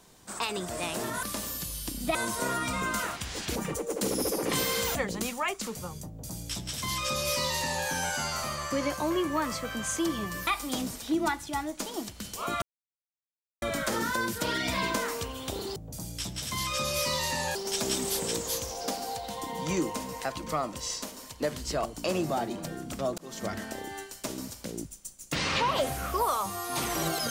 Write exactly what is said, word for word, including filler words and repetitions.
anything. That's... I need rights with them. We're the only ones who can see him. That means he wants you on the team. You have to promise never to tell anybody about Ghost Rider. Hey, cool.